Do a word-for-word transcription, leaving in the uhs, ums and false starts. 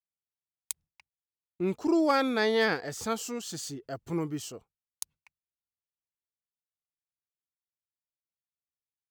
Nkuruwa nnan a ɛsa so sisi ɛpono bi so.